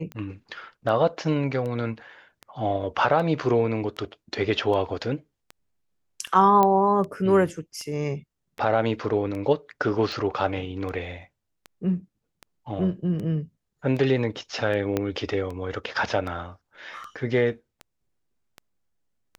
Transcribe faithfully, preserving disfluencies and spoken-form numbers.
음, 나 같은 경우는 어, 바람이 불어오는 것도 되게 좋아하거든. 아, 어, 그 노래 음, 좋지. 바람이 불어오는 곳, 그곳으로 가네, 이 노래. 응, 어, 응, 응, 응. 흔들리는 기차에 몸을 기대어 뭐 이렇게 가잖아. 그게